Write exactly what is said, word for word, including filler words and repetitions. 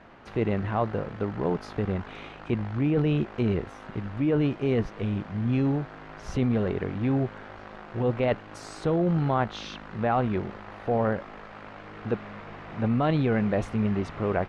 fit in, how the, the roads fit in. It really is. It really is a new simulator. You will get so much value for the the money you're investing in this product.